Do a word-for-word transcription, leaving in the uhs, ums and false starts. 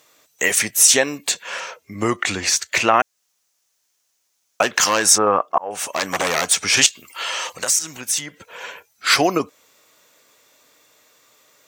effizient, möglichst klein Schaltkreise auf ein Material zu beschichten. Und das ist im Prinzip schon eine